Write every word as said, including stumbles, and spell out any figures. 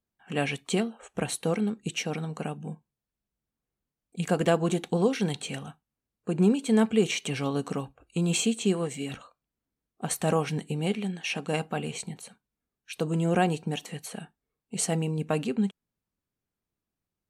ляжет тело в просторном и черном гробу. И когда будет уложено тело, поднимите на плечи тяжелый гроб и несите его вверх, осторожно и медленно шагая по лестницам, чтобы не уронить мертвеца и самим не погибнуть.